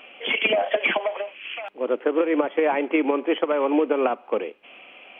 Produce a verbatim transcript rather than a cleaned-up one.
সেটি আছেন সমগ্র। গত ফেব্রুয়ারি মাসে আইনটি মন্ত্রিসভায় অনুমোদন লাভ করে।